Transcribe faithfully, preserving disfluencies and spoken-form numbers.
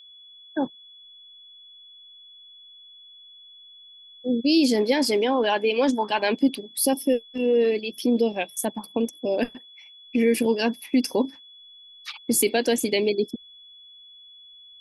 Oui, j'aime bien, j'aime bien regarder. Moi, je regarde un peu tout, sauf euh, les films d'horreur. Ça, par contre, euh, je, je regarde plus trop. Je sais pas toi si t'aimes bien les films.